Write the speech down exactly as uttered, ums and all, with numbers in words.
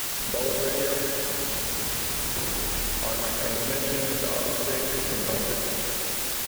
Both radio on my transmission is auto six and